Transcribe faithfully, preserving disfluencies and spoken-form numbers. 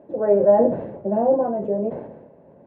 Raven, and I am on a journey